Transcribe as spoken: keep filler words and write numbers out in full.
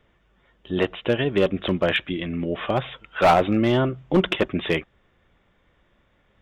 Letztere werden zum Beispiel in Mofas, Rasenmähern und Kettensägen